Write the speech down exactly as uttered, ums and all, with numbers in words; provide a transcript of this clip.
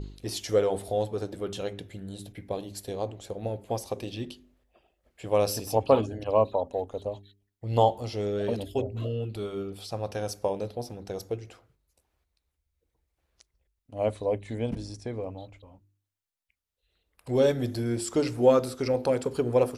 Et si tu veux aller en France, bah, tu as des vols directs depuis Nice, depuis Paris, et cetera. Donc c'est vraiment un point stratégique. Puis voilà, Tu c'est c'est prends pas bien. les Émirats par rapport au Qatar? Non, je, il Ah y a non, trop de pas. monde, euh, ça m'intéresse pas. Honnêtement, ça m'intéresse pas du tout. Ouais, faudrait que tu viennes visiter vraiment, tu vois. Ouais, mais de ce que je vois, de ce que j'entends et tout, après, bon voilà, faut